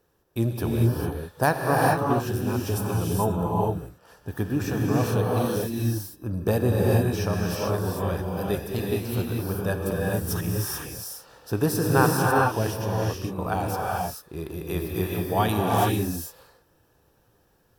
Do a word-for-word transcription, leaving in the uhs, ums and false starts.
into it. That bracha kedusha is not just in the moment. The kedusha bracha is, is embedded in the neshama, and they take it for the, with them to the netzchis. So this is not just a question that people ask. If, if, if, why is